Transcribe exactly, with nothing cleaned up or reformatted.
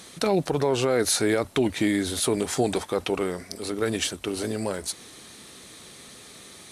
Да, продолжается и оттоки инвестиционных фондов, которые заграничных, которые занимаются